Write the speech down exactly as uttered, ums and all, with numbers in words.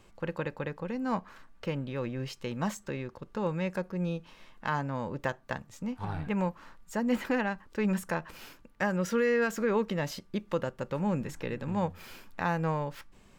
これこれこれこれの権利を有していますということを明確にあの歌ったんですね、はい、でも残念ながらと言いますかあのそれはすごい大きな一歩だったと思うんですけれども、うん、あの